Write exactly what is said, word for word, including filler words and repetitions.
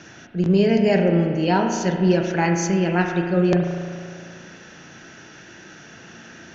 Primera Guerra Mundial serví a França i a l'Àfrica Oriental.